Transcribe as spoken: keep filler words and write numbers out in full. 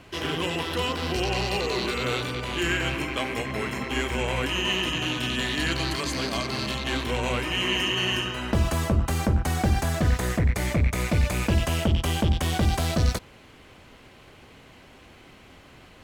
Широкое поле, едут там по полю герои, едут Красной Армии герои.